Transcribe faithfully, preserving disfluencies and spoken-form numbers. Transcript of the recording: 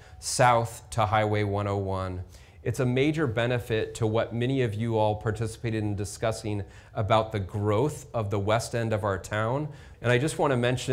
south to Highway one oh one. It's a major benefit to what many of you all participated in discussing about the growth of the west end of our town. And I just want to mention